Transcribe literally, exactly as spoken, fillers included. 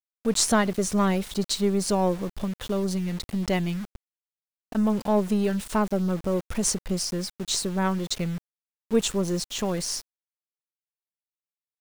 Which side of his life did she resolve upon closing and condemning? Among all the unfathomable precipices which surrounded him, which was his choice?